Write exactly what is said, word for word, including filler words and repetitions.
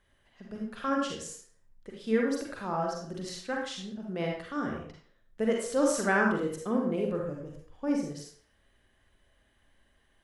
have been conscious that here was the cause of the destruction of mankind, that it still surrounded its own neighborhood with poisonous